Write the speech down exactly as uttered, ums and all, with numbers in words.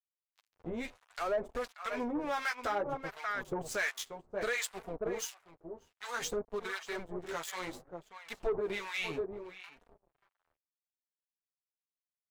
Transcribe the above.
E ela está numa metade, uma metade, são sete, três por concurso, e o restante poderia ter modificações que poderiam ir